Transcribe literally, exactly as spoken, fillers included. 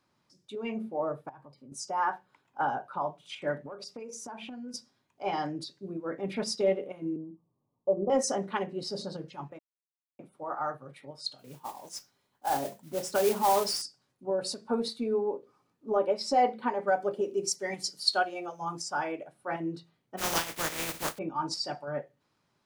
doing for faculty and staff uh, called shared workspace sessions. And we were interested in, in this and kind of use this as a jumping for our virtual study halls. Uh, the study halls were supposed to, like I said, kind of replicate the experience of studying alongside a friend in the library, working on separate